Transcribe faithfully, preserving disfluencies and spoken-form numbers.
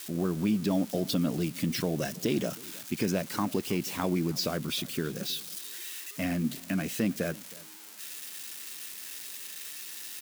where we don't ultimately control that data, because that complicates how we would cyber secure this. And, and I think that